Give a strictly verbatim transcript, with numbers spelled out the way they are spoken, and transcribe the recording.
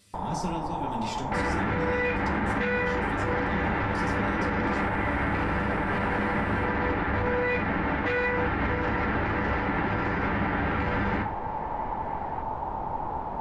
Was oder so, wenn man die Stimmen